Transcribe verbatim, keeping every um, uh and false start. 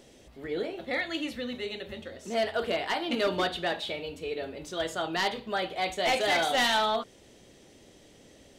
Really? Apparently he's really big into Pinterest. Man, okay, I didn't know much about Channing Tatum until I saw Magic Mike X X L. X X L!